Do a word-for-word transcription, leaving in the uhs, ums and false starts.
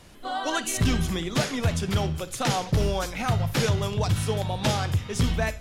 Well, excuse me, let me let you know the time on how I feel and what's on my mind. Is you that